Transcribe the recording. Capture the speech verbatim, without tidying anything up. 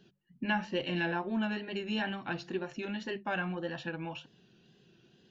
Nace en la laguna del Meridiano a estribaciones del páramo de Las Hermosas.